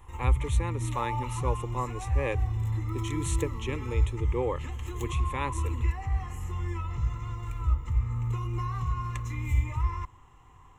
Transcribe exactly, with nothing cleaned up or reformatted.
After satisfying himself upon this head, the Jew stepped gently to the door, which he fastened.